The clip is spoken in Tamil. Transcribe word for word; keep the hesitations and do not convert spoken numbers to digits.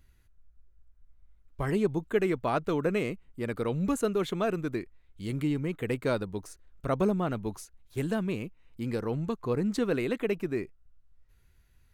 பழைய புக் கடைய பாத்த உடனே எனக்கு ரொம்ப சந்தோஷமா இருந்தது. எங்கேயுமே கிடைக்காத புக்ஸ், பிரபலமான புக்ஸ் எல்லாமே இங்க ரொம்ப குறைஞ்ச விலையில கிடைக்குது.